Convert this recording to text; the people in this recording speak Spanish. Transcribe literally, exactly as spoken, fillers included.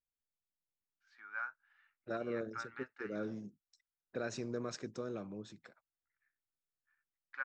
ciudad Claro, y la herencia actualmente, cultural trasciende más que todo en la música.